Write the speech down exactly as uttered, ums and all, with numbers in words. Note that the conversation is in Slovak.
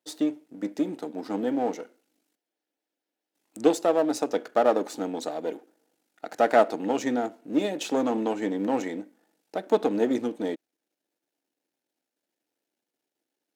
by týmto mužom nemôže. Dostávame sa tak k paradoxnému záveru. Ak takáto množina nie je členom množiny množín, tak potom nevyhnutne